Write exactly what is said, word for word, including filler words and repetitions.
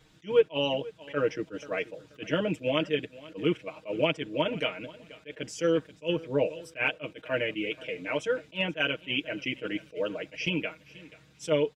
do-it-all paratroopers rifle. The Germans wanted, the Luftwaffe wanted one gun that could serve both roles, that of the Kar ninety-eight K Mauser and that of the M G thirty-four light machine gun. So